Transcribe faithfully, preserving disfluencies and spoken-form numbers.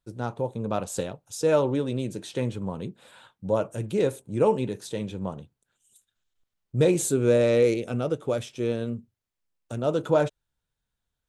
is not talking about a sale. A sale really needs exchange of money, but a gift, you don't need exchange of money. Meisaveh, another question, another question.